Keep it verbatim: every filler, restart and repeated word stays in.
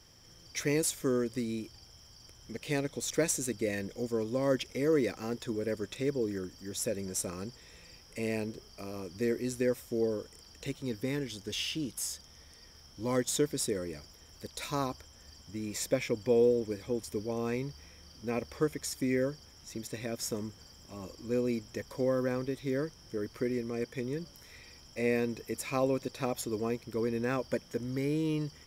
transfer the mechanical stresses again over a large area onto whatever table you're, you're setting this on, and uh, there is therefore taking advantage of the sheet's large surface area. The top, the special bowl that holds the wine, not a perfect sphere, seems to have some uh, lily decor around it here, very pretty in my opinion, and it's hollow at the top so the wine can go in and out, but the main